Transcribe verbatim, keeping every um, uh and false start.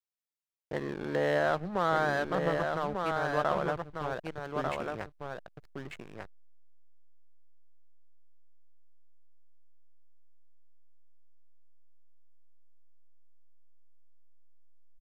هما مهما رحنا وجينا الورقة ولا رحنا وجينا الورقة ولا رحنا كل شيء يعني.